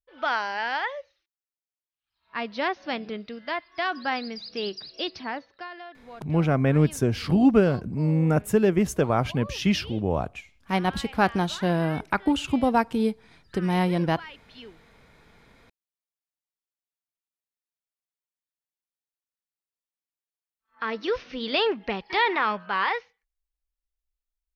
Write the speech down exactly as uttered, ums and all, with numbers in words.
But I just went into that tub by mistake. It has colored water. Moža menujúce šrúbe na celé veste vážne přišrubovať. Aj napríklad naše akušrubovaky, ty majú jen vert. Are you feeling better now, Buzz?